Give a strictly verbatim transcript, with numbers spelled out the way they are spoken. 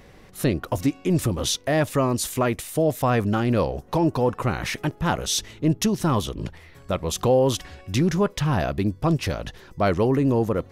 Think of the infamous Air France Flight four five nine zero Concorde crash at Paris in two thousand that was caused due to a tire being punctured by rolling over a